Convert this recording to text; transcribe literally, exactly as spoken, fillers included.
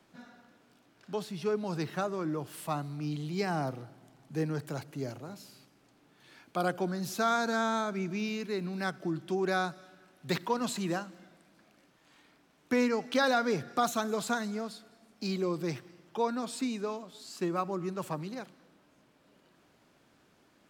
Vos y yo hemos dejado lo familiar de nuestras tierras para comenzar a vivir en una cultura desconocida, pero que a la vez pasan los años y lo desconocido se va volviendo familiar.